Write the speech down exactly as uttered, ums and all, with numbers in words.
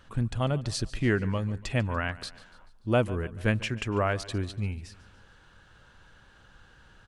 Quintana disappeared among the tamaracks. Leverett ventured to rise to his knees.